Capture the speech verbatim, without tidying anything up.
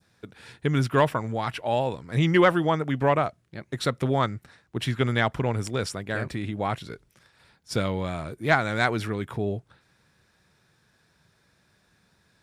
Him and his girlfriend watch all of them, and he knew every one that we brought up, yep. except the one which he's going to now put on his list. And I guarantee yep. he watches it. So uh, yeah, that was really cool.